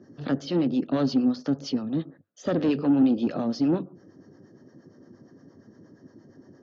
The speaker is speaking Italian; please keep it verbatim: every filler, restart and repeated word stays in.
La frazione di osimostazione serve i comuni di Osimo,